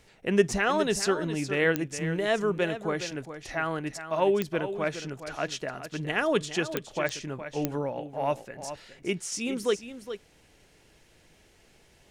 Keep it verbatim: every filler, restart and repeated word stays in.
And the talent, and the is, talent certainly is certainly there. It's there. never it's been never a question been a of talent. It's talent. always it's been always a question been a of question touchdowns. Of touchdowns. But now it's now just it's a question, just a question of overall, overall offense. offense. It seems it like... Seems like